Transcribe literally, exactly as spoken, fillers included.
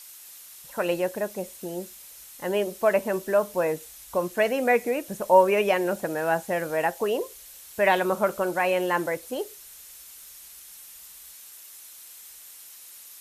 Híjole, yo creo que sí. A mí, por ejemplo, pues con Freddie Mercury, pues obvio ya no se me va a hacer ver a Queen, pero a lo mejor con Ryan Lambert sí.